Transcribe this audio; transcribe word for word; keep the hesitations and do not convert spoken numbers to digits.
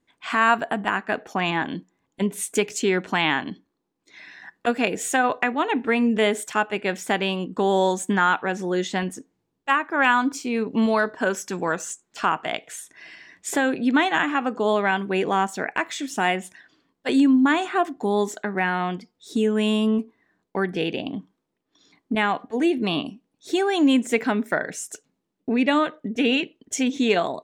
have a backup plan and stick to your plan. Okay, so I want to bring this topic of setting goals, not resolutions, back around to more post-divorce topics. So you might not have a goal around weight loss or exercise, but you might have goals around healing or dating. Now, believe me, healing needs to come first. We don't date to heal.